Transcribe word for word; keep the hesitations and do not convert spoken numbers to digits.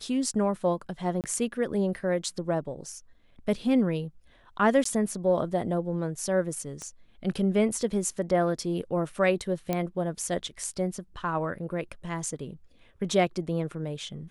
accused Norfolk of having secretly encouraged the rebels, but Henry, either sensible of that nobleman's services, and convinced of his fidelity, or afraid to offend one of such extensive power and great capacity, rejected the information.